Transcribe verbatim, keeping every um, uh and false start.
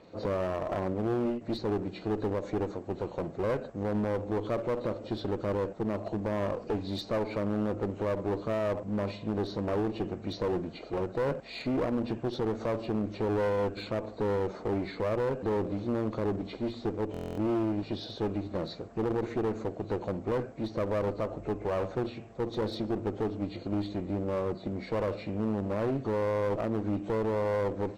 За anului, pista de biciclete va fi refăcută complet. Vom bloca toate accesele care până acum existau, și anume pentru a bloca mașinile să mai urce pe pista de biciclete, și am început să refacem cele șapte foișoare de odihnă în care bicicliștii se pot urca și să se odihnească. Ele vor fi refăcute complet, pista va arăta cu totul altfel și pot să asigur pe toți bicicliștii din Timișoara și nu numai că anul viitor vor